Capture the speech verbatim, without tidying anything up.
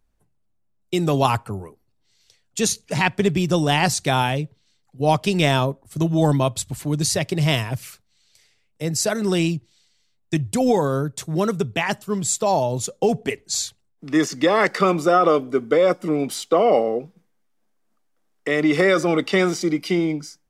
in the locker room. Just happened to be the last guy walking out for the warm-ups before the second half. And suddenly the door to one of the bathroom stalls opens. This guy comes out of the bathroom stall and he has on a Kansas City Kings